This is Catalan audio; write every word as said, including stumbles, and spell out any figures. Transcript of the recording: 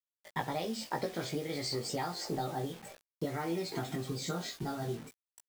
Apareix a tots els llibres essencials del Hadith i rotlles dels transmissors del Hadith.